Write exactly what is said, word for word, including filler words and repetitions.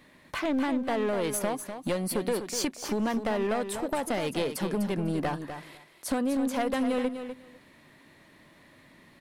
팔만 달러에서 연소득 십구만 달러 초과자에게 적용됩니다. 전임 자유당 연립